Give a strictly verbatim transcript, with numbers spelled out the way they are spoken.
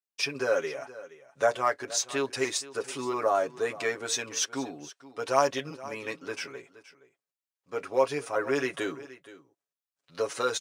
mentioned earlier that I could still taste the fluoride they gave us in school, but I didn't mean it literally. But what if I really do? The first